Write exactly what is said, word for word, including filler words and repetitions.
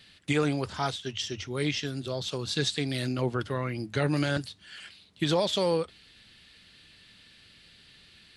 dealing with hostage situations, also assisting in overthrowing government. He's also